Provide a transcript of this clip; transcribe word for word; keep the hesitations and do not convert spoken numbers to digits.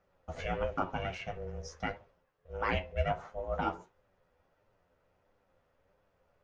of human populations that might be the food of